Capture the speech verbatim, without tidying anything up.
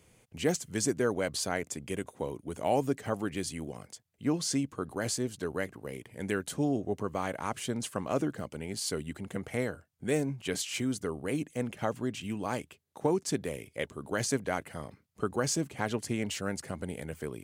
Just visit their website to get a quote with all the coverages you want. You'll see Progressive's direct rate, and their tool will provide options from other companies so you can compare. Then just choose the rate and coverage you like. Quote today at Progressive dot com. Progressive Casualty Insurance Company and Affiliates.